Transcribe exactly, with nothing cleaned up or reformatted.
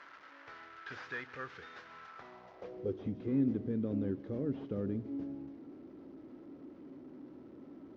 to stay perfect. But you can depend on their car starting.